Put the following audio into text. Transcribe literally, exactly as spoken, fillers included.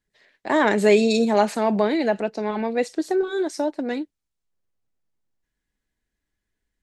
Ah, mas aí em relação ao banho, dá pra tomar uma vez por semana só também.